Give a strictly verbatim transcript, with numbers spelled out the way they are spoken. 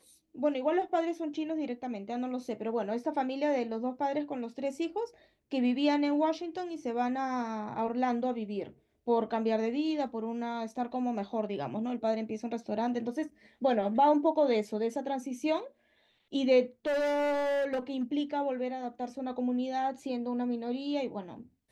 Bueno, igual los padres son chinos directamente, ya no lo sé, pero bueno, esta familia de los dos padres con los tres hijos que vivían en Washington y se van a, a Orlando a vivir por cambiar de vida, por una, estar como mejor, digamos, ¿no? El padre empieza un restaurante, entonces, bueno, va un poco de eso, de esa transición y de todo lo que implica volver a adaptarse a una comunidad siendo una minoría y bueno.